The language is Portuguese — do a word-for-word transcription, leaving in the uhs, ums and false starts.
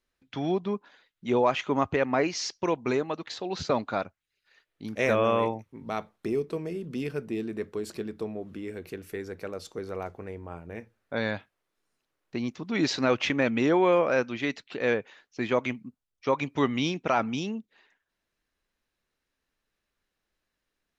tudo, e eu acho que o Mbappé é mais problema do que solução, cara. É, não, é- Então, Mbappé eu tomei birra dele depois que ele tomou birra, que ele fez aquelas coisas lá com o Neymar, né? é, tem tudo isso, né? O time é meu, é do jeito que é, vocês joguem, joguem por mim, pra mim,